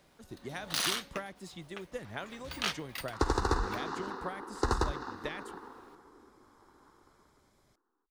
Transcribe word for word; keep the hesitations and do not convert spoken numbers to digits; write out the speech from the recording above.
You have a joint practice, you do it then. How do you look at a joint practice? You have joint practices, like that's